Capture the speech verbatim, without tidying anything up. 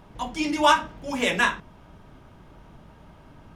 เอากินดิวะกูเห็นอะ